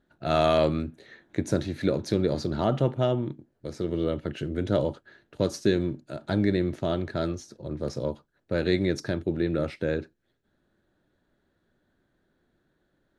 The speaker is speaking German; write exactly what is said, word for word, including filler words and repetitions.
Ähm, Gibt es natürlich viele Optionen, die auch so einen Hardtop haben, was du, wo du dann praktisch im Winter auch trotzdem äh, angenehm fahren kannst und was auch bei Regen jetzt kein Problem darstellt.